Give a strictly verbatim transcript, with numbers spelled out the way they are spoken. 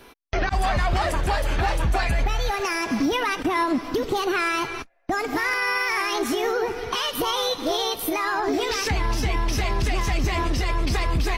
Now what, now what, what, what, what? Ready or not, here I come, you can't hide. Gonna find you and take it slow. Here I come. Shake, shake, shake, shake, shake, shake, shake, shake.